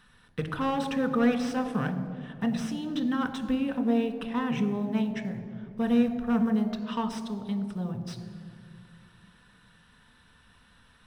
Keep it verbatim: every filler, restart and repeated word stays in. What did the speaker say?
It caused her great suffering, and seemed not to be of a casual nature, but a permanent hostile influence.